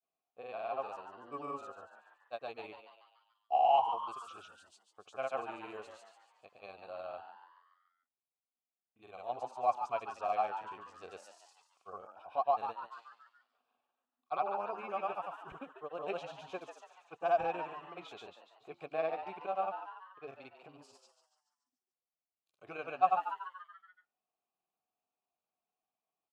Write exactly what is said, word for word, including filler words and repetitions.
I was a loser that made awful decisions for several years, and uh, you know, almost lost my desire to exist for a hot minute. I don't want to leave enough relationships with that bit of information. If it connects deep enough, if it becomes good enough.